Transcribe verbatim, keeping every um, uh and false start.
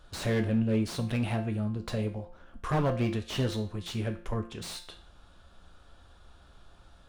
heard him lay something heavy on the table, probably the chisel which he had purchased.